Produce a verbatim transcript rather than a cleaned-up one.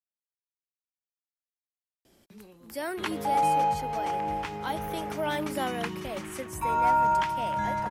Don't you dare switch away. I think rhymes are okay since they never decay. I